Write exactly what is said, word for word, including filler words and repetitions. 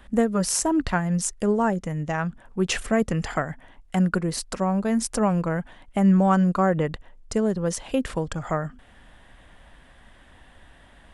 There was sometimes a light in them which frightened her, and grew stronger and stronger, and more unguarded, till it was hateful to her.